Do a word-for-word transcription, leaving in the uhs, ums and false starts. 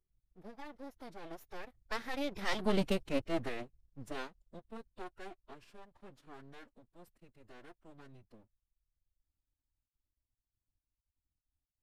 ভূগর্ভস্থ জলস্তর পাহাড়ের ঢালগুলিকে কেটে দেয়, যা উপত্যকায় অসংখ্য ঝর্ণার উপস্থিতি দ্বারা প্রমাণিত।